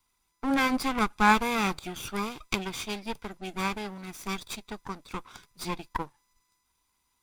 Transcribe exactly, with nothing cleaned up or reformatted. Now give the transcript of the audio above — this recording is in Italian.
Un angelo appare a Giosuè e lo sceglie per guidare un esercito contro Gerico.